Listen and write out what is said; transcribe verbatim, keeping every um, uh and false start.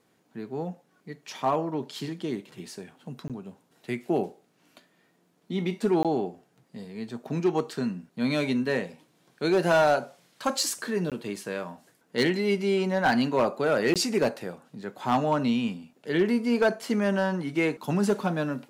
그리고 좌우로 길게 이렇게 돼 있어요. 송풍 구조 돼 있고, 이 밑으로 예, 이게 공조 버튼 영역인데 여기가 다 터치 스크린으로 돼 있어요. 엘이디는 아닌 것 같고요. 엘시디 같아요. 이제 광원이 엘이디 같으면은 이게 검은색 화면은